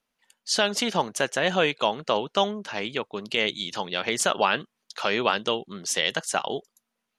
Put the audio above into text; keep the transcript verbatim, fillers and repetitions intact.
上次同侄仔去港島東體育館嘅兒童遊戲室玩，佢玩到唔捨得走